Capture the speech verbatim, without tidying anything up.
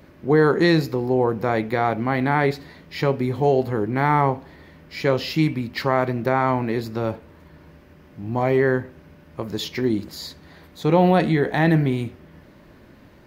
Where is the Lord thy God? Mine eyes shall behold her. Now shall she be trodden down as the mire of the streets. So don't let your enemy